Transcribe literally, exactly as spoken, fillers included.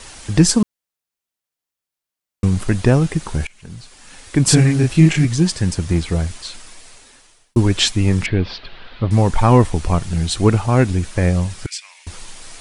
This allows room for delicate questions concerning the future existence of these rights, which the interest of more powerful partners would hardly fail to solve.